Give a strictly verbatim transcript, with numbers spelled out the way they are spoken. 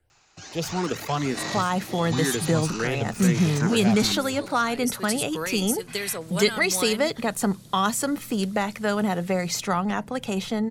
Just one of the funniest. Apply for this build grant. Mm-hmm. We initially applied in twenty eighteen, didn't receive it, got some awesome feedback though, and had a very strong application.